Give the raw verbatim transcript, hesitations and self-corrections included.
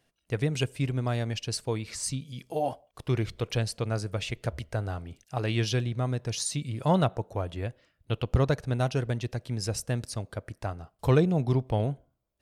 Ja wiem, że firmy mają jeszcze swoich C E O, których to często nazywa się kapitanami, ale jeżeli mamy też C E O na pokładzie, no to product manager będzie takim zastępcą kapitana. Kolejną grupą